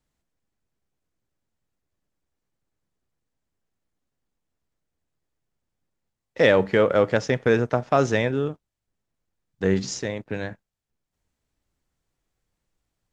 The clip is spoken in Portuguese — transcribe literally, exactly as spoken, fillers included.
É, é o que, eu- é o que essa empresa tá fazendo desde sempre, né?